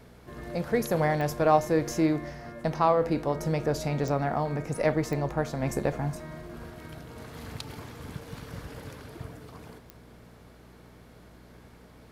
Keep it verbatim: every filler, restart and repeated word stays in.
Increase awareness, but also to empower people to make those changes on their own, because every single person makes a difference.